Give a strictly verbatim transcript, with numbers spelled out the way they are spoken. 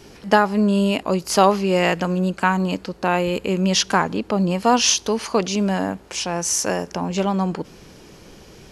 Dawni ojcowie dominikanie tutaj mieszkali, ponieważ tu wchodzimy przez tą zieloną budowę.